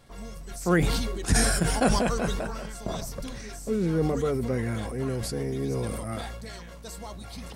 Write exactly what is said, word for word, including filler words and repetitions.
free. I'm just get my brother back out. You know what I'm saying? You know, I,